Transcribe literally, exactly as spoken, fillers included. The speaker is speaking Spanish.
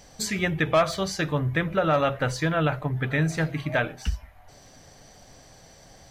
un siguiente paso se contempla la adaptación a las competencias digitales.